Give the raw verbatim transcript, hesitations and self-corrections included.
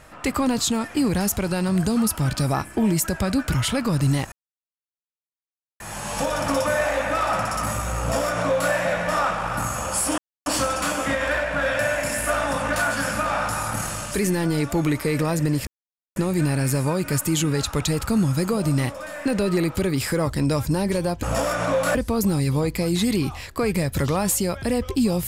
te konačno i u rasprodanom Domu sportova u listopadu prošle godine. Priznanja i publike i glazbenih novinara za Vojka stižu već početkom ove godine. Na dodjeli prvih Rock and Off nagrada prepoznao je Vojka i žiri, koji ga je proglasio rap i off